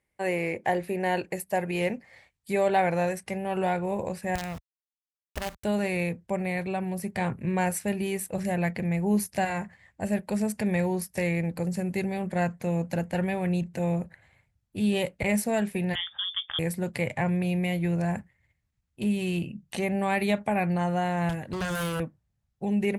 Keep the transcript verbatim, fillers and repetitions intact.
de al final estar bien. Yo la verdad es que no lo hago, o sea, trato de poner la música más feliz, o sea, la que me gusta, hacer cosas que me gusten, consentirme un rato, tratarme bonito y e- eso al final es lo que a mí me ayuda y que no haría para nada la de hundirme